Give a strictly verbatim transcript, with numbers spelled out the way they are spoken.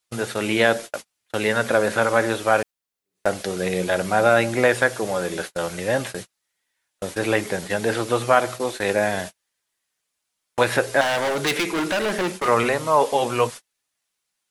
donde solía, solían atravesar varios barcos, tanto de la armada inglesa como de la estadounidense. Entonces la intención de esos dos barcos era pues uh, dificultarles el problema o, o bloquear